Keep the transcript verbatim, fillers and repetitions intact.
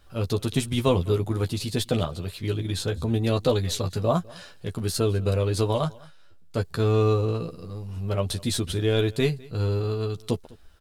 To totiž bývalo do roku dva tisíce čtrnáct, ve chvíli, kdy se jako měnila ta legislativa, jako by se liberalizovala, tak v rámci té subsidiarity to